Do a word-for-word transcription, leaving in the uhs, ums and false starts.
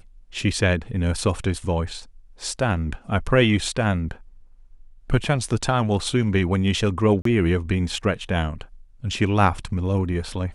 she said in her softest voice. "Stand, I pray you stand. Perchance the time will soon be when you shall grow weary of being stretched out." And she laughed melodiously.